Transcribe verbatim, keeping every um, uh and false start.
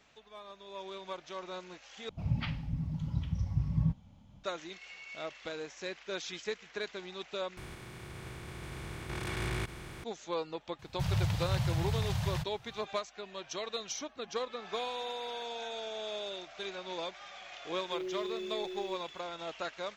два на нула Уилмър Джордан Хил. Тази шейсет и трета минута. Но пък топката е подадена към Руменов. Той опитва пас към Джордан. Шут на Джордан. Гол! три на нула. Уилмър Джордан. Много хубаво направена атака.